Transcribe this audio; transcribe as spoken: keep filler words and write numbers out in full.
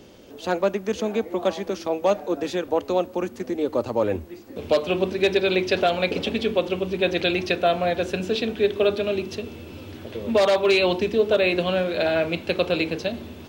সাংবাদিকদের সঙ্গে প্রকাশিত সংবাদ ও দেশের বর্তমান পরিস্থিতি নিয়ে কথা বলেন। পত্রপত্রিকা যেটা লিখছে তার মানে কিছু কিছু পত্রপত্রিকা যেটা লিখছে তার মানে এটা সেন্সেশন ক্রিয়েট করার জন্য লিখছে। বরাবরই অতীতেও তারা এই ধরনের মিথ্যা কথা লিখেছে।